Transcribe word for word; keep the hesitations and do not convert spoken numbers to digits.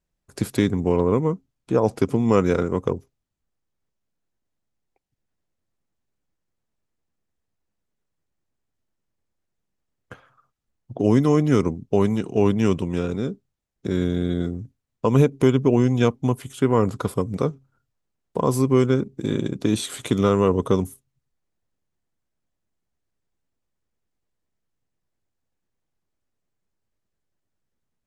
Aktif değilim bu aralar ama bir altyapım var yani, bakalım. Oyun oynuyorum. Oyun, oynuyordum yani. Ee, Ama hep böyle bir oyun yapma fikri vardı kafamda. Bazı böyle e, değişik fikirler var, bakalım.